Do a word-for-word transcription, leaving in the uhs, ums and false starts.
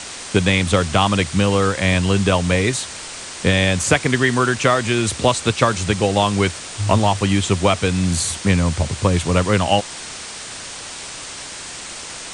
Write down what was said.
The names are Dominic Miller and Lindell Mays. And second-degree murder charges, plus the charges that go along with unlawful use of weapons, you know, public place, whatever, you know, all